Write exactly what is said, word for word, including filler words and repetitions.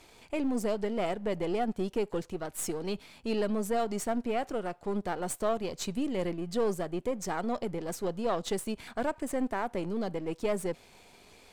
e il Museo delle Erbe e delle Antiche Coltivazioni. Il Museo di San Pietro racconta la storia civile e religiosa di Teggiano e della sua diocesi, rappresentata in una delle chiese